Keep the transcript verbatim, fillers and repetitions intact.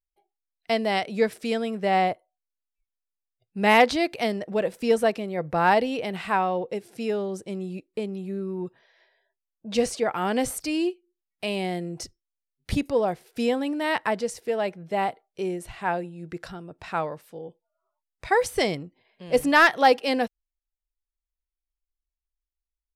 and that you're feeling that magic and what it feels like in your body and how it feels in you, in you, just your honesty, and people are feeling that, I just feel like that is how you become a powerful person. Mm. It's not like in a